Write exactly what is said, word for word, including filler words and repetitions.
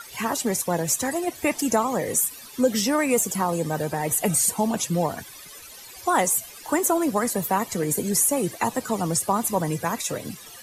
Cashmere sweaters starting at fifty dollars. Luxurious Italian leather bags, and so much more. Plus, Quince only works with factories that use safe, ethical, and responsible manufacturing.